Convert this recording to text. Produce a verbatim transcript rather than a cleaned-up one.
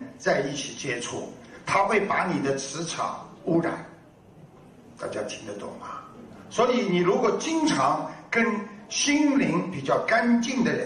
在一起接触，它会把你的磁场污染。大家听得懂吗？所以你如果经常跟心灵比较干净的人